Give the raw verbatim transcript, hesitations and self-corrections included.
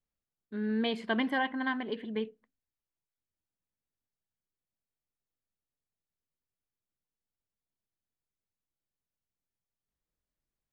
ماشي. طب انت رايك ان انا اعمل ايه في البيت؟